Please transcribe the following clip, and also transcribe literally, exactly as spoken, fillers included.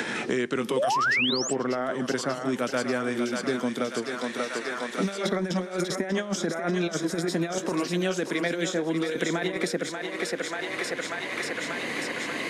eh, pero en todo caso es asumido por la empresa adjudicataria del, del contrato. Una de las grandes novedades de este año serán las luces diseñadas por los niños de primero y segundo de primaria que se primaria que se primaria que se primaria que se primaria que se primaria